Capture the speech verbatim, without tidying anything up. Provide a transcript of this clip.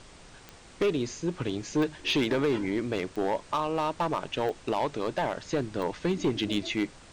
贝里斯普林斯是一个位于美国阿拉巴马州劳德代尔县的非建制地区，